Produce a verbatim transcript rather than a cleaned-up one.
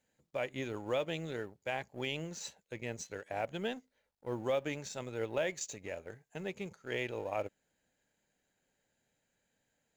by either rubbing their back wings against their abdomen or rubbing some of their legs together, and they can create a lot of